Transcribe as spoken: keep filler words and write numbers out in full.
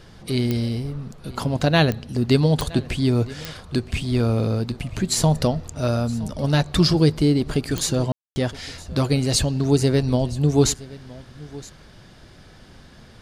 Et Crans-Montana le démontre depuis, euh, depuis, euh, depuis plus de cent ans. Euh, on a toujours été des précurseurs en matière d'organisation de nouveaux événements, de nouveaux